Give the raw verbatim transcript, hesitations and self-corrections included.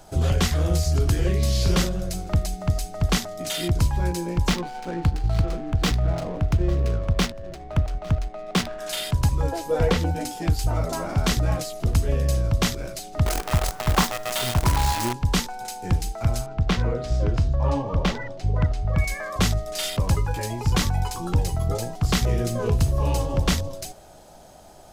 Like constellation, you see this planet ain't so spacious, show you just how I feel. Looks like you been kissed by a ride, that's for real, that's for real. It's you and I versus all. Stargazing, long walks in the fall.